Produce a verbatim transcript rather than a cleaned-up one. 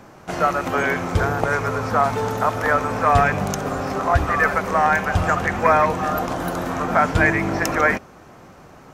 Sun and moon, stand over the sun, up the other side, slightly different line, but jumping well, a fascinating situation.